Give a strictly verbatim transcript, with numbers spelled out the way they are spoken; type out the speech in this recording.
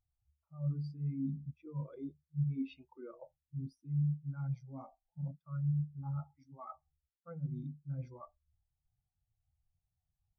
how to say joy in Haitian Creole. You say la joie. One more time, la joie. Finally, la joie.